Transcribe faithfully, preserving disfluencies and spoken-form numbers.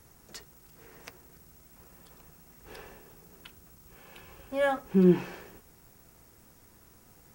You know, hmm.